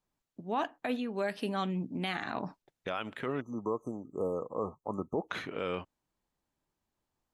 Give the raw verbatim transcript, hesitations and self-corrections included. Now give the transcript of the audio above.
what are you working on now? Yeah, I'm currently working uh, on a book uh,